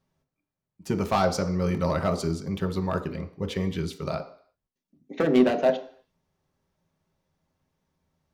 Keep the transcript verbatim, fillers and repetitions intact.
to the five, seven million dollar houses in terms of marketing? What changes for that? For me, that's actually